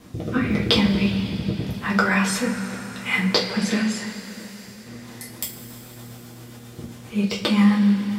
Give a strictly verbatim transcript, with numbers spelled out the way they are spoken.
Fire can be aggressive and possessive. It can